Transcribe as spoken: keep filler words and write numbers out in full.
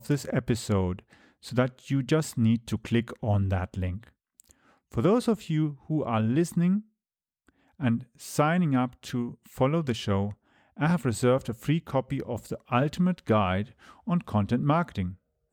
this episode so that you just need to click on that link. For those of you who are listening and signing up to follow the show, I have reserved a free copy of the Ultimate Guide on Content Marketing.